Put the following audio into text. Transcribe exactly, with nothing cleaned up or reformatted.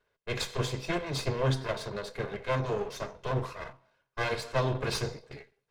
exposiciones y muestras en las que Ricardo Santonja ha estado presente.